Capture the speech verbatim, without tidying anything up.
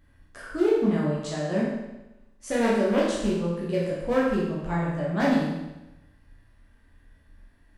could know each other, so that the rich people could give the poor people part of their money,